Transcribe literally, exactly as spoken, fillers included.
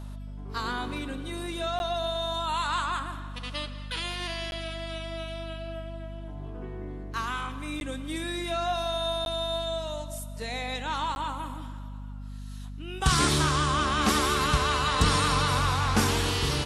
I'm in New York. I'm in New York State. My